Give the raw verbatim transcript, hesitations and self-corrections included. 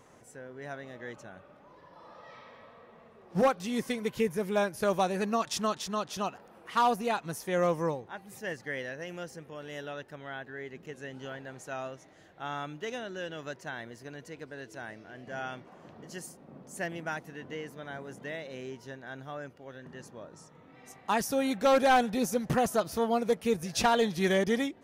So we're having a great time. What do you think the kids have learned so far? There's a notch, notch, notch, notch. How's the atmosphere overall? Atmosphere is great. I think most importantly, a lot of camaraderie. The kids are enjoying themselves. Um, they're going to learn over time. It's going to take a bit of time. And um, it just sent me back to the days when I was their age and, and how important this was. I saw you go down and do some press-ups for one of the kids. He challenged you there, did he?